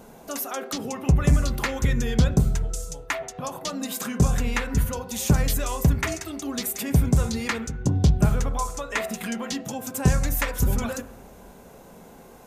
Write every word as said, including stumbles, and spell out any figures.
Das Alkoholproblem und Droge nehmen, braucht man nicht drüber reden. Mir float die Scheiße aus dem Beat und du liegst kiffend daneben. Darüber braucht man echt nicht drüber, die Prophezeiung ist selbsterfüllend.